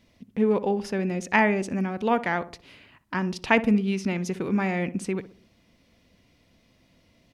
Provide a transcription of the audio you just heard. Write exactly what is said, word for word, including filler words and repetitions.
who were also in those areas, and then I would log out and type in the username as if it were my own and see what